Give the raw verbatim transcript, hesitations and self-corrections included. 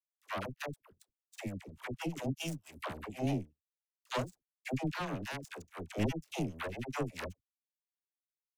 Plus, you can count on access to a committed team ready to go for you.